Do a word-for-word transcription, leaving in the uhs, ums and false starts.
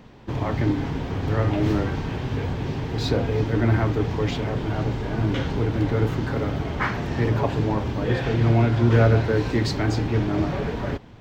Parking they're at home, they're, they said they, they're going to have their push, they happen to have it then, and it would have been good if we could have made a couple more plays, but you don't want to do that at the, the expense of giving them a